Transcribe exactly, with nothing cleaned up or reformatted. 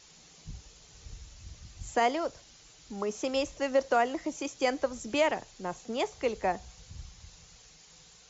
Салют! Мы семейство виртуальных ассистентов Сбера. Нас несколько.